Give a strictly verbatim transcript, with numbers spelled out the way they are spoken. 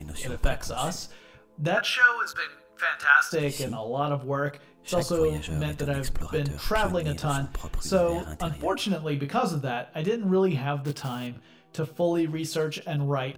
it affects us. That show has been fantastic and a lot of work. It's also meant that I've been traveling a ton. So unfortunately, because of that, I didn't really have the time to fully research and write